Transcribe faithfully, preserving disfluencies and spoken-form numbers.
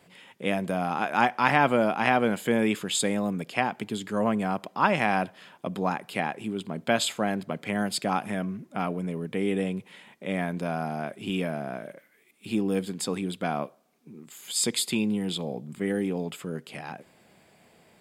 And uh, I, I have a I have an affinity for Salem the cat because growing up, I had a black cat. He was my best friend. My parents got him uh, when they were dating, and uh, he uh, he lived until he was about sixteen years old. Very old for a cat.